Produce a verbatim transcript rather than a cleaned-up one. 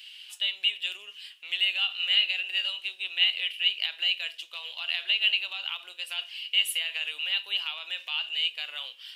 Time भी जरूर मिलेगा, मैं गारंटी देता हूँ, क्योंकि मैं ये ट्रिक अप्लाई कर चुका हूँ और अप्लाई करने के बाद आप लोग के साथ ये शेयर कर रही हूँ। मैं कोई हवा में बात नहीं कर रहा हूँ।